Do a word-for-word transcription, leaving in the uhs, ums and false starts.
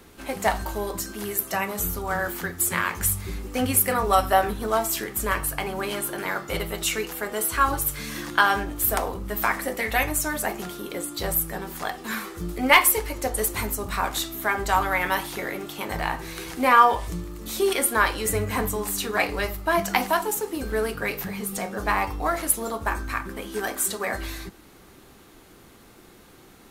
Picked up Colt these dinosaur fruit snacks. I think he's gonna love them. He loves fruit snacks anyways, and they're a bit of a treat for this house. Um, so the fact that they're dinosaurs, I think he is just gonna flip. Next, I picked up this pencil pouch from Dollarama here in Canada. Now, he is not using pencils to write with, but I thought this would be really great for his diaper bag or his little backpack that he likes to wear.